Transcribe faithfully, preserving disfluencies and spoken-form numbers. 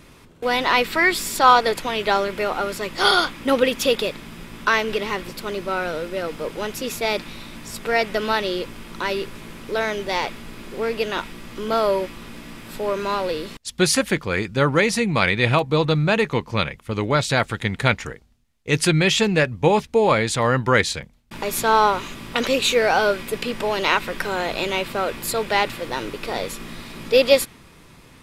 When I first saw the twenty dollar bill, I was like, oh, nobody take it. I'm gonna have the twenty dollar bill. But once he said, spread the money, I learned that we're gonna mow for Mali. Specifically, they're raising money to help build a medical clinic for the West African country. It's a mission that both boys are embracing. I saw a picture of the people in Africa and I felt so bad for them because they just